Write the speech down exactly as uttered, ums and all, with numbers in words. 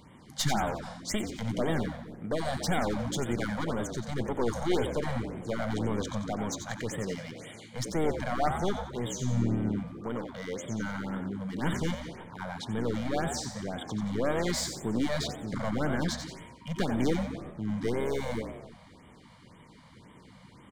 Chao. Sí, en italiano. Bella ciao. Muchos dirán, bueno, esto tiene poco de juego, esperen, y ahora mismo les contamos a qué se debe. Este trabajo es un, bueno, es una, un homenaje a las melodías de las comunidades judías romanas y también de